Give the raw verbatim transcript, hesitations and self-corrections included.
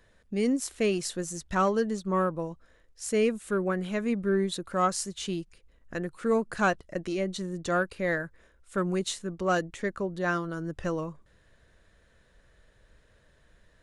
Min's face was as pallid as marble, save for one heavy bruise across the cheek, and a cruel cut at the edge of the dark hair, from which the blood trickled down on the pillow.